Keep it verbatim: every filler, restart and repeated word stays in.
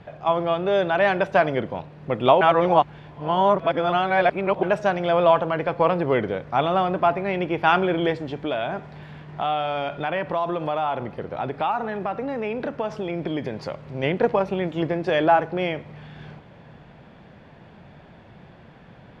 அவங்க வந்து நிறைய அண்டர்ஸ்டாண்டிங் இருக்கும். பட் லவ் மோர் பார்க்குறதுனால அண்டர்ஸ்டாண்டிங் லெவல் ஆட்டோமேட்டிக்காக குறைஞ்சி போயிடுது. அதனால தான் வந்து பார்த்தீங்கன்னா இன்றைக்கி ஃபேமிலி ரிலேஷன்ஷிப்பில் நிறைய ப்ராப்ளம் வர ஆரம்பிக்கிறது. அது காரணம் என்னன்னு பார்த்தீங்கன்னா இந்த இன்டர்பர்சனல் இன்டெலிஜென்ஸு இந்த இன்டர்பர்சனல் இன்டெலிஜென்ஸ் எல்லாருக்குமே